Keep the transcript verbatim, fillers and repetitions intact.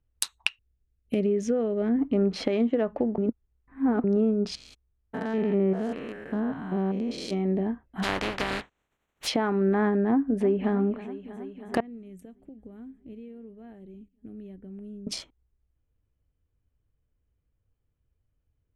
Erizooba emigisha y'enjura kugwa nyingi nikyenda kyamunaana z'eihangwe kandi neeza kugwa eri ey'orubaare n'omuyaga mwingi.